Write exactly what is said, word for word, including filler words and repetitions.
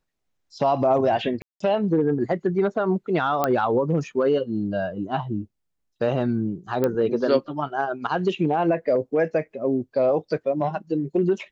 صعب قوي عشان كده فاهم. ده- ده- الحته دي مثلا ممكن يعو- يعوضها شويه ال- الاهل. فاهم حاجه زي كده، لان بالظبط. طبعا أه- محدش من اهلك او اخواتك او كاختك فاهم، أو حد من كل دول